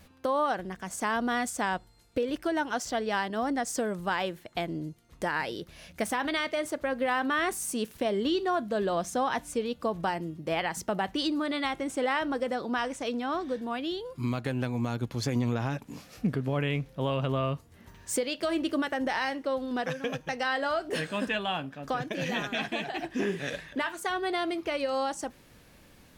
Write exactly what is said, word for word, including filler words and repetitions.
aktor na kasama sa pelikulang Australiano na Survive and Die. Kasama natin sa programa si Felino Doloso at si Rico Banderas. Pabatiin muna natin sila. Magandang umaga sa inyo. Good morning. Magandang umaga po sa inyong lahat. Good morning. Hello, hello. Si Rico, hindi ko matandaan kung marunong mag-Tagalog. Eh, konti lang. Konti, konti lang. Nakasama namin kayo sa